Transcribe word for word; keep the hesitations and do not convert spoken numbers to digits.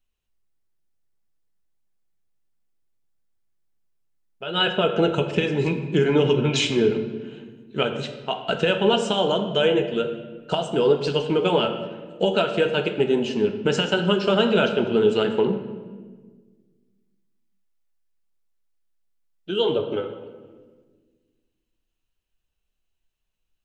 Ben iPhone hakkında kapitalizmin ürünü olduğunu düşünüyorum. Bak, a- telefonlar sağlam, dayanıklı, kasmıyor. Ona bir şey lafım yok ama o kadar fiyat hak etmediğini düşünüyorum. Mesela sen şu an hangi versiyon kullanıyorsun iPhone'un? Düz on dört mü?